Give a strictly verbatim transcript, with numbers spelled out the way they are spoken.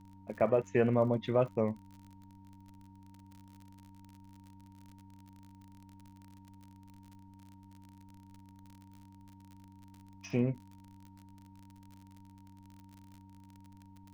acaba sendo uma motivação. Sim.